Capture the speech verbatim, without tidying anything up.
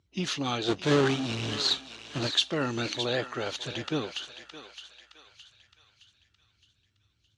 He flies a Very-Ease, an experimental aircraft that he built.